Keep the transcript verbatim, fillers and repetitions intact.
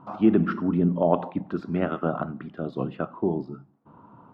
Auf jedem Studienort gibt es mehrere Anbieter solcher Kurse.